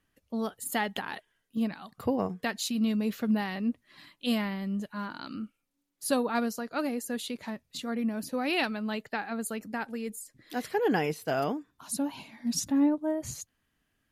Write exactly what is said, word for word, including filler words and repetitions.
l- said that, you know, cool, that she knew me from then. And um, so I was like, okay, so she kind of, she already knows who I am. And like that, I was like, that leads. That's kind of nice though. Also a hairstylist.